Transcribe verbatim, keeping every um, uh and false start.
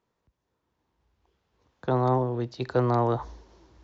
каналы войти каналы